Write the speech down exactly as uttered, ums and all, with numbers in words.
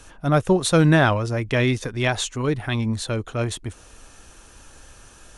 and I thought so now as I gazed at the asteroid hanging so close before.